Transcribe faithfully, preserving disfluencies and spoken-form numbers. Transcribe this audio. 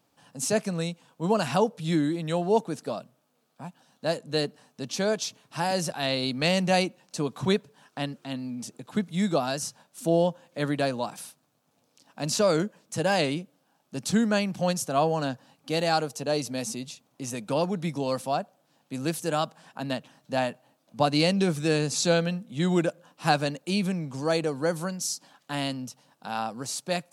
And secondly, we want to help you in your walk with God. Right? That, that the church has a mandate to equip and, and equip you guys for everyday life. And so today, the two main points that I want to get out of today's message is that God would be glorified, be lifted up, and that, that by the end of the sermon, you would have an even greater reverence and uh, respect